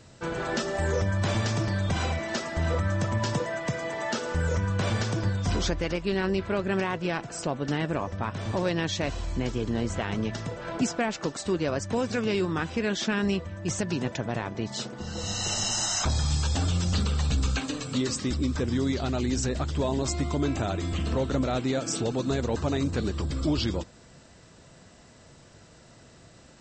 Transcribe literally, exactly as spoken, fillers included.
Slušate regionalni program radija Slobodna Evropa. Ovo je naše nedjeljno izdanje. Iz praškog studija vas pozdravljaju Mahir Elšani i Sabina Čabaravdić. Vijesti, intervjui, analize, aktualnosti, komentari. Program radija Slobodna Evropa na internetu. Uživo.